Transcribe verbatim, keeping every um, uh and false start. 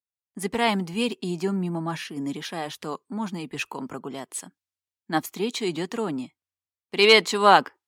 Запираем дверь и идем мимо машины, решая, что можно и пешком прогуляться. Навстречу идет Ронни. «Привет, чувак!»